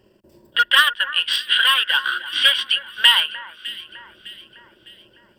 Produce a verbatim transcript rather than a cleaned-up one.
De datum is vrijdag zestien mei.